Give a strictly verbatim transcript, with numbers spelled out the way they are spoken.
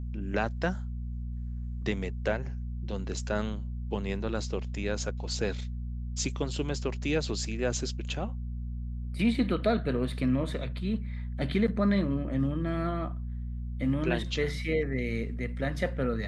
lata de metal donde están poniendo las tortillas a cocer. ¿Sí consumes tortillas o sí has escuchado? Sí, sí, total, pero es que no sé, aquí, aquí le ponen un- en una, en una Plancha. especie de, de plancha, pero de